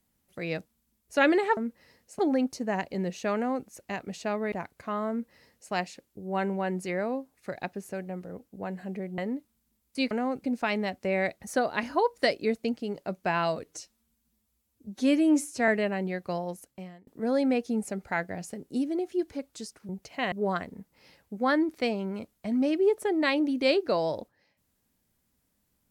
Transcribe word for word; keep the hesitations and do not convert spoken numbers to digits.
for you. So I'm going to have um, a link to that in the show notes at michelleray.com slash 110 for episode number one hundred ten. So you can find that there. So I hope that you're thinking about getting started on your goals and really making some progress. And even if you pick just ten, one, one thing, and maybe it's a ninety day goal,